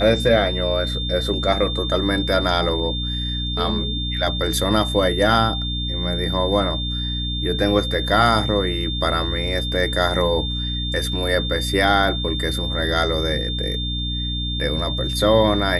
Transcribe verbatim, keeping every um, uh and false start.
de ese año es, es un carro totalmente análogo. Am, Ujú. y la persona fue allá y me dijo, bueno, yo tengo este carro y para mí este carro es muy especial porque es un regalo de, de, de una persona